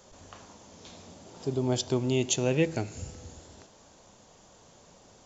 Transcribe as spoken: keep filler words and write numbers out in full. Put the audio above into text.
ты думаешь ты умнее человека